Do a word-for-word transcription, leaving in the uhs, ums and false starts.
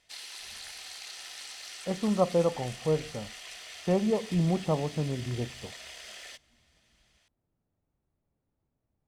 Es un rapero con fuerza, serio y mucha voz en el directo.